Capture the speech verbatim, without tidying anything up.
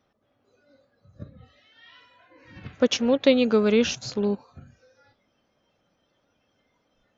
Почему ты не говоришь вслух?